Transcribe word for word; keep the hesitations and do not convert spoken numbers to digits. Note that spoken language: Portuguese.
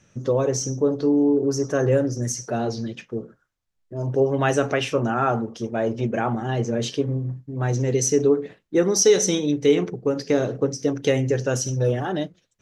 vitória, assim, quanto os italianos nesse caso, né? Tipo, é um povo mais apaixonado, que vai vibrar mais, eu acho que é mais merecedor. E eu não sei, assim, em tempo, quanto que a, quanto tempo que a Inter tá sem ganhar, né?